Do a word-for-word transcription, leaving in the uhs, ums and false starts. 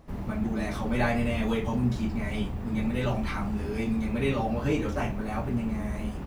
มันดูแลเขาไม่ได้แน่ๆเว้ยเพราะมึงคิดไงมึงยังไม่ได้ลองทำเลยมึงยังไม่ได้ลองว่าเฮ้ยเดี๋ยวแต่งไปแล้วเป็นยังไง